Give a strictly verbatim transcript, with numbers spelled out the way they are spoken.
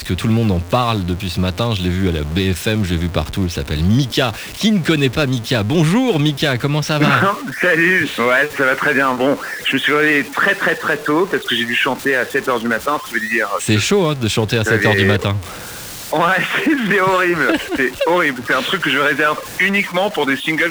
Que tout le monde en parle depuis ce matin, je l'ai vu à la B F M, je l'ai vu partout, il s'appelle Mika. Qui ne connaît pas Mika? Bonjour Mika, comment ça va? Salut, ouais ça va très bien. Bon, je me suis réveillé très très très tôt parce que j'ai dû chanter à sept heures du matin, ça veut dire... C'est chaud hein, de chanter à sept heures du matin. Ouais, c'est, c'est horrible, c'est horrible, c'est un truc que je réserve uniquement pour des singles